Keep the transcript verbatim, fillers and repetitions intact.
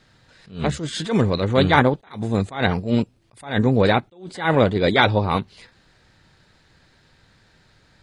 他说是这么说的，说亚洲大部分发展工发展中国家都加入了这个亚投行。